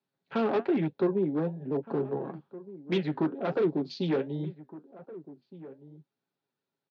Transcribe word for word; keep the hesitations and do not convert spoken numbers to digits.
Huh, I thought you told me you went local no ah. Means you could I thought you could see your knee.